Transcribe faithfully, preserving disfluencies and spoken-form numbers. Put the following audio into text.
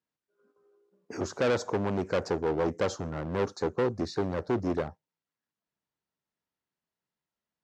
Euskaraz komunikatzeko gaitasuna neurtzeko diseinatu dira.